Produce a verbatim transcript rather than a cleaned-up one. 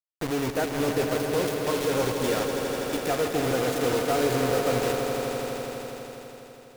La comunitat no té pastors o jerarquia, i cada congregació local és independent.